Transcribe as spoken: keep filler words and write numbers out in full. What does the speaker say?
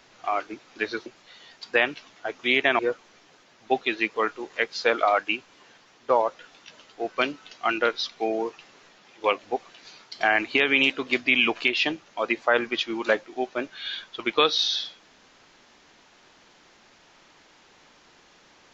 R D. This is then I create an here book is equal to X L R D dot open underscore workbook, and here we need to give the location or the file which we would like to open. So because